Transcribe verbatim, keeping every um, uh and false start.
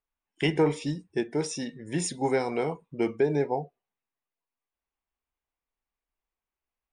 Ridolfi est aussi vice-gouverneur de Bénévent.